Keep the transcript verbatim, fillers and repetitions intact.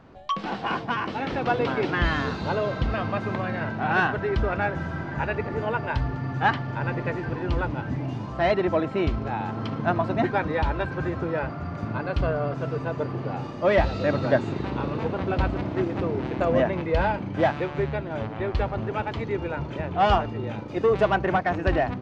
Karena saya balikin. Nah, kalau enam mas semuanya. Ah. Seperti itu, anak, anak dikasih nolak nggak? Hah? Anak dikasih seperti nolak nggak? Saya jadi polisi. Nah, ah, maksudnya? Bukan ya, Anda seperti itu ya. Anda sedosa bertugas. Oh iya, saya bertugas. Nah, bukan pelanggar seperti itu. Kita warning dia. Ya. Dia berikan, dia ucapan terima kasih dia bilang. Ya, terima oh, kasih, ya. Itu ucapan terima kasih saja.